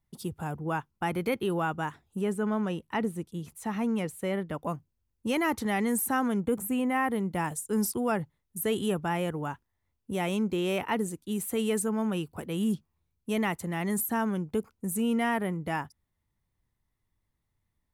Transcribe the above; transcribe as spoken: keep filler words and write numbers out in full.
ke faruwa ba da daɗewa ba ya zama mai arziki ta hanyar sayar da ƙwan. Yana tunanin samun duk zinarin da tsuntsuwar zai iya bayarwa. Yayin da ya yi arziki sai ya zama mai kwaɗayi. Yana tunanin samun duk zinarin da